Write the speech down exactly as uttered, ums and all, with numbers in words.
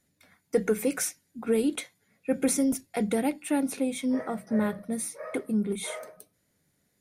The prefix "Great" represents a direct translation of Magnus to English.